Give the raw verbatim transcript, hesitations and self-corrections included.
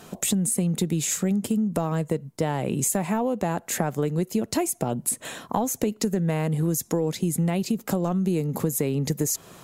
Options seem to be shrinking by the day. So how about travelling with your taste buds? I'll speak to the man who has brought his native Colombian cuisine to the